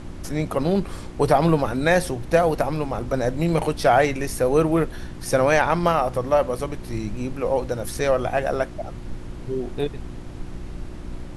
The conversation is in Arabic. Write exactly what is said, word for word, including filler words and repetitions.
سنين قانون وتعاملوا مع الناس وبتاع وتعاملوا مع البني ادمين، ما ياخدش عيل لسه ورور في ثانويه عامه اطلعه يبقى ظابط يجيب له عقده نفسيه ولا حاجه. قال لك لا.